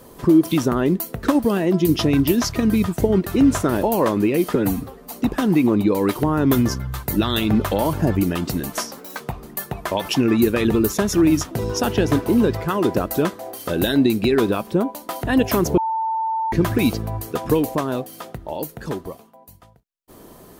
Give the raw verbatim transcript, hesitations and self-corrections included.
Proof design, Cobra engine changes can be performed inside or on the apron, depending on your requirements, line or heavy maintenance. Optionally available accessories such as an inlet cowl adapter, a landing gear adapter and a transport complete the profile of Cobra.